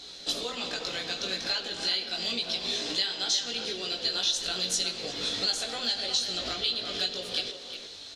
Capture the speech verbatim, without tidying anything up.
Форма, которая готовит кадры для экономики, для нашего региона, для нашей страны целиком. У нас огромное количество направлений подготовки.